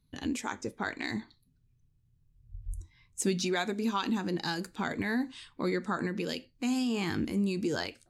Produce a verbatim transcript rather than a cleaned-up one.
an attractive partner. So would you rather be hot and have an ugh partner, or your partner be like, bam, and you be like,